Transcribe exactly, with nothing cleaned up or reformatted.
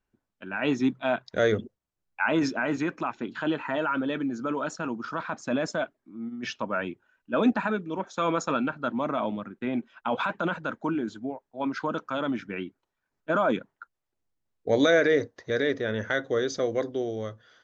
اللي عايز يبقى ايوه. عايز عايز يطلع في يخلي الحياه العمليه بالنسبه له اسهل وبيشرحها بسلاسه مش طبيعيه. لو انت حابب نروح سوا مثلا نحضر مره او مرتين او حتى نحضر كل اسبوع، هو مشوار القاهره مش بعيد. ايه رايك؟ والله يا ريت يا ريت، يعني حاجة كويسة. وبرضو